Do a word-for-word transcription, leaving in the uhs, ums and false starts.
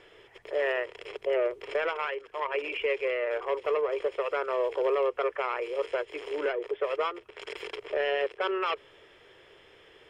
meelaha ay muxuu ahaa ii sheeg howlgallada ay ka socdaan oo gobollada dalka ay horta si guul ah ay ku socdaan tan